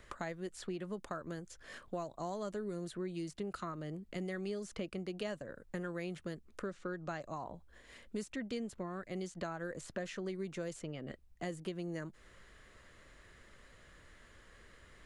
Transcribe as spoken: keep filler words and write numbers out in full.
private suite of apartments, while all other rooms were used in common and their meals taken together, an arrangement preferred by all. Mister Dinsmore and his daughter especially rejoicing in it, as giving them